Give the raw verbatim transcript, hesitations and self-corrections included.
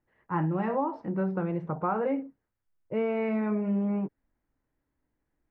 a nuevos, entonces también está padre. Em,